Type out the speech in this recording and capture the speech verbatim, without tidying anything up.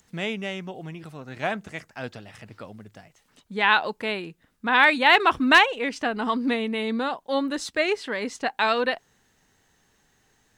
meenemen om in ieder geval het ruimterecht uit te leggen de komende tijd. Ja, oké. Okay. Maar jij mag mij eerst aan de hand meenemen om de Space Race te houden.